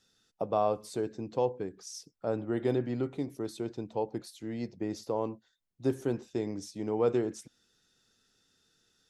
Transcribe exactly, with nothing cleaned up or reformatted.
about certain topics, and we're going to be looking for certain topics to read based on different things, you know, whether it's